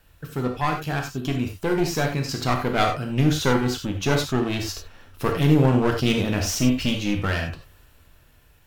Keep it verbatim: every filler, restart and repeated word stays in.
for the podcast, but give me thirty seconds to talk about a new service we just released for anyone working in a C P G brand.